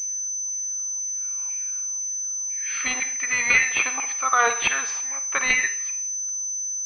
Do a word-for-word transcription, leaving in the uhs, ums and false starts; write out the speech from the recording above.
фильм деревенщина вторая часть смотреть